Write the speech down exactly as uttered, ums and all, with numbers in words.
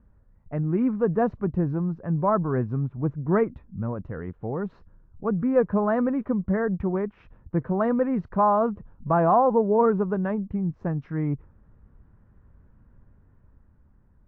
and leave the despotisms and barbarisms with great military force would be a calamity compared to which the calamities caused by all the wars of the nineteenth century